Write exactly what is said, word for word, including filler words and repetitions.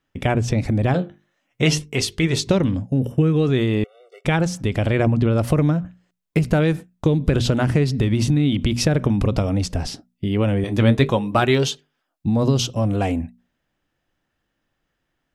Cars en general, es Speedstorm, un juego de Cars, de carrera multiplataforma, esta vez con personajes de Disney y Pixar como protagonistas. Y bueno, evidentemente con varios modos online.